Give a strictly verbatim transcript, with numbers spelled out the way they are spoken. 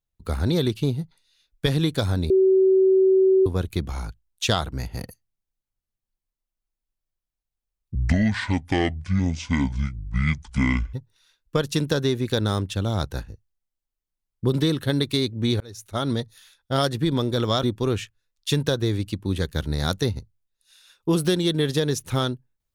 کہانیاں لکھی ہیں۔ پہلی کہانی اکتوبر کے بھاگ چار میں ہے۔ دو شتابدیوں سے ادھک بیت گئے پر چنتا دیوی کا نام چلا آتا ہے۔ بندیل کھنڈ کے ایک بیہڑ استھان میں آج بھی منگلواری پرش چنتا دیوی کی پوجا کرنے آتے ہیں۔ اس دن یہ نرجن استھان